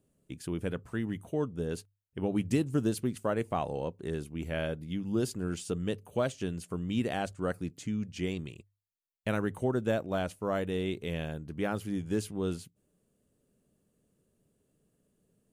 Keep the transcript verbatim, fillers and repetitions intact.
So we've had to pre-record this. And what we did for this week's Friday follow-up is we had you listeners submit questions for me to ask directly to Jamie. And I recorded that last Friday, and to be honest with you, this was